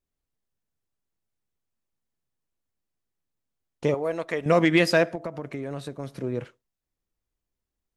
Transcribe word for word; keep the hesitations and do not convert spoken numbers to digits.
Qué bueno que no viví esa época porque yo no sé construir.